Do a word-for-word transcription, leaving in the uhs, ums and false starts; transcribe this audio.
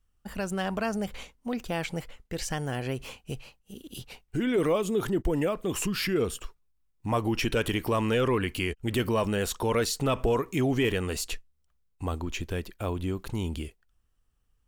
разнообразных мультяшных персонажей. Или разных непонятных существ. Могу читать рекламные ролики, где главная скорость, напор и уверенность. Могу читать аудиокниги.